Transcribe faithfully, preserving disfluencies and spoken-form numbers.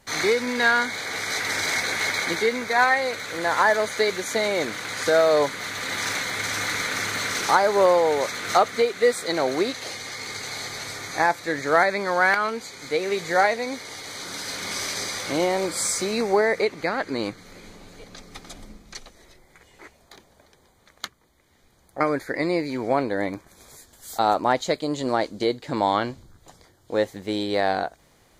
didn't, uh, it didn't die, and the idle stayed the same. So, I will update this in a week after driving around, daily driving, and see where it got me. Oh, and for any of you wondering, uh, my check engine light did come on with the uh,